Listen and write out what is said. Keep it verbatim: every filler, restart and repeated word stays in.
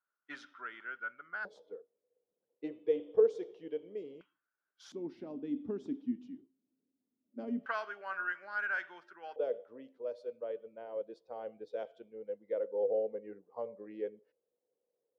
is greater than the master. If they persecuted me, so shall they persecute you. Now you're probably wondering, why did I go through all that Greek lesson right now at this time this afternoon, and we got to go home and you're hungry? And